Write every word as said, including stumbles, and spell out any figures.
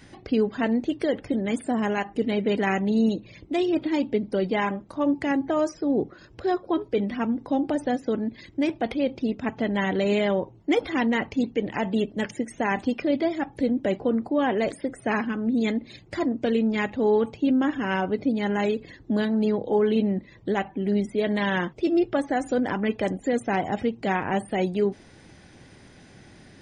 ผิวพรรณที่เกิดขึ้นในสหรัฐอยู่ในเวลานี้ได้เฮ็ดให้เป็นตัวอย่างของการต่อสู้เพื่อความเป็นธรรมของประชาชนในประเทศที่พัฒนาแล้วในฐานะที่เป็นอดีตนักศึกษาที่เคยได้รับทุนไปค้นคว้าและศึกษาหำเรียนขั้นปริญญาโทที่มหาวิทยาลัยเมืองนิวโอร์ลีนส์รัฐลุยเซียนาที่มีประชาชนอเมริกันเชื้อสายแอฟริกาอาศัยอยู่